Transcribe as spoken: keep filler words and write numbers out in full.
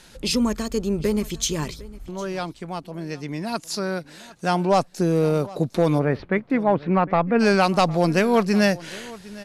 Jumătate din beneficiari. Noi am chemat oameni de dimineață, le-am luat cuponul respectiv, au semnat tabele, le-am dat bon de ordine.